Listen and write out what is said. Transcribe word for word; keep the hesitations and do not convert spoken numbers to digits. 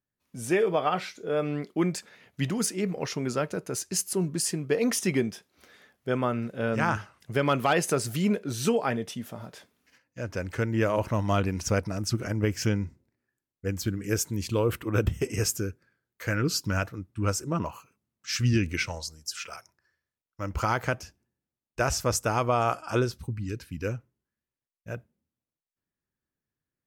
sehr überrascht. Ähm, und wie du es eben auch schon gesagt hast, das ist so ein bisschen beängstigend, wenn man, ähm, ja. wenn man weiß, dass Wien so eine Tiefe hat. Ja, dann können die ja auch nochmal den zweiten Anzug einwechseln, wenn es mit dem ersten nicht läuft oder der erste keine Lust mehr hat. Und du hast immer noch schwierige Chancen, sie zu schlagen. Ich meine, Prag hat das, was da war, alles probiert wieder. Ja.